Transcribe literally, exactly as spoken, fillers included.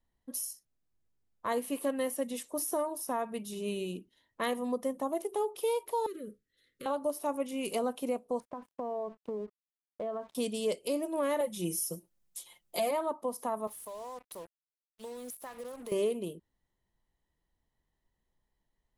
Aí fica nessa discussão, sabe? De, ai, vamos tentar. Vai tentar o quê, cara? Ela gostava de. Ela queria postar foto, ela queria. Ele não era disso. Ela postava foto no Instagram dele.